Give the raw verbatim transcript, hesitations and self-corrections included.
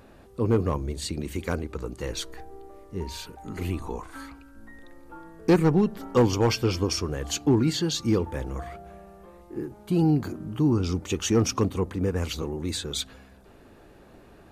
El meu nom, insignificant i pedantesc, és Rigor. He rebut els vostres dos sonets, Ulisses i el Pènor. Tinc dues objeccions contra el primer vers de l'Ulisses.